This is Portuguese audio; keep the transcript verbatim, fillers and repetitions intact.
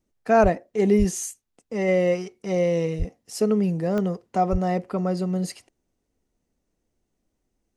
Cara, eles, é, é, se eu não me engano, tava na época mais ou menos que